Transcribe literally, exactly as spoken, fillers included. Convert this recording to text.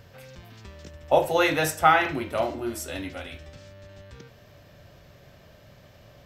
Hopefully this time we don't lose anybody.